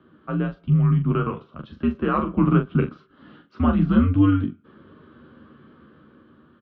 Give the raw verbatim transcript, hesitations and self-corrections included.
alea stimulului dureros. Acesta este arcul reflex. Smarizându-l